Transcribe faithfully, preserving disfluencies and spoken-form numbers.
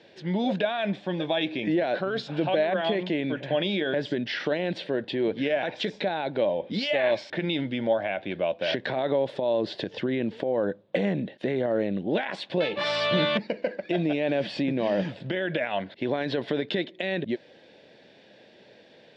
It's moved on from the Vikings. Yeah, the curse the bad kicking for twenty years has been transferred to yes. Chicago. Yes, so, couldn't even be more happy about that. Chicago falls to three and four, and they are in last place in the N F C North. Bear down. He lines up for the kick, and you